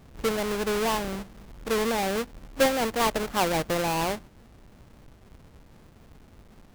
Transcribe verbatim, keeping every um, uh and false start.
จริงอันนี้รู้ยังรู้ไหมเรื่องนั้นกลายเป็นข่าวใหญ่ไปแล้ว